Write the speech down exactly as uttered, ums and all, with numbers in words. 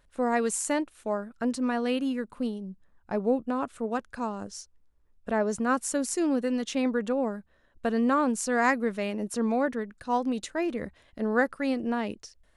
For I was sent for unto my lady your queen, I wot not for what cause. But I was not so soon within the chamber door, but anon Sir Agravaine and Sir Mordred called me traitor and recreant knight.